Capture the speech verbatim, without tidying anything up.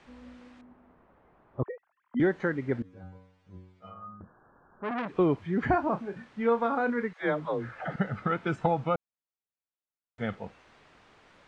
Okay, your turn to give me that. Oof, you have you have a hundred examples. I wrote this whole book. Example.